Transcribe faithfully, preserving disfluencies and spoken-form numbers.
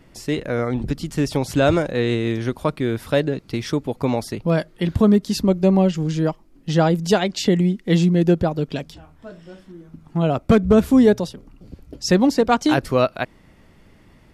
C'est euh, une petite session slam et je crois que Fred, t'es chaud pour commencer. Ouais, et le premier qui se moque de moi, je vous jure, j'arrive direct chez lui et j'y mets deux paires de claques. Alors, pas de bafouille. Hein. Voilà, pas de bafouille, attention. C'est bon, c'est parti ? À toi. À...